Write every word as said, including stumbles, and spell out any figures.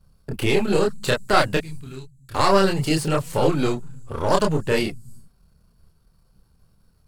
గేమ్లో చెత్త అడ్డగింపులు, కావాలని చేసిన ఫౌల్లు రోత పుట్టాయి.